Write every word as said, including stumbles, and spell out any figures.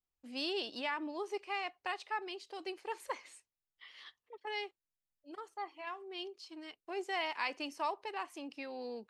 Vi, e a música é praticamente toda em francês. Eu falei, nossa, realmente, né? Pois é, aí tem só o pedacinho que o